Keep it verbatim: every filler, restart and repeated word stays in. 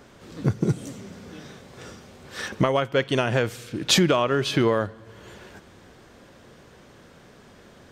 My wife Becky and I have two daughters who are